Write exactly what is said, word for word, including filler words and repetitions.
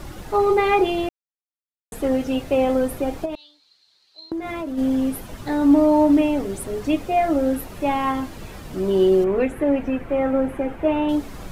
O nariz, urso de pelúcia tem um nariz. Amo meu urso de pelúcia. Meu urso de pelúcia tem